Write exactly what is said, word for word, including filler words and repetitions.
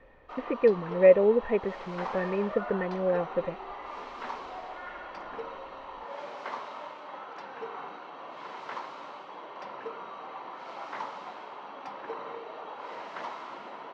Mister Gilman read all the papers to me by means of the manual alphabet.